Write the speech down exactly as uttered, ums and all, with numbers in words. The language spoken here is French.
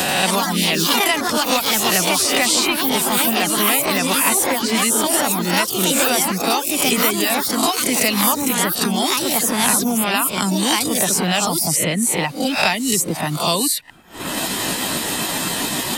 l'avoir mis à l'hôpital, pourquoi l'avoir caché au fin fond de la forêt et l'avoir aspergé d'essence avant de mettre le feu à son corps. Et d'ailleurs, quand est-elle morte exactement? À ce moment-là, un autre personnage entre en scène, c'est la compagne de Stéphane Krauss.